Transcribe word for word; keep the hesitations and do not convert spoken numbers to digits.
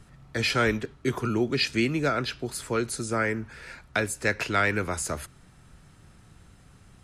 Er scheint ökologisch weniger anspruchsvoll zu sein als der Kleine Wasserfall.